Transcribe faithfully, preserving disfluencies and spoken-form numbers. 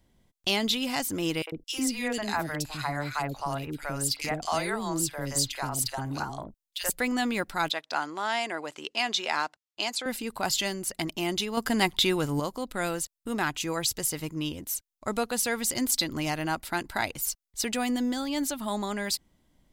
Angie has made it easier than ever to hire high-quality pros to get all your home service jobs done well. Just bring them your project online or with the Angie app, answer a few questions, and Angie will connect you with local pros who match your specific needs. Or book a service instantly at an upfront price. So join the millions of homeowners